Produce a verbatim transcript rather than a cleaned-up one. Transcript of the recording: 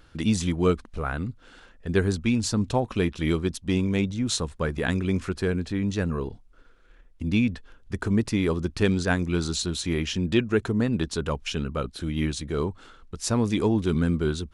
an easily worked plan, and there has been some talk lately of its being made use of by the angling fraternity in general. Indeed, the committee of the Thames Anglers Association did recommend its adoption about two years ago, but some of the older members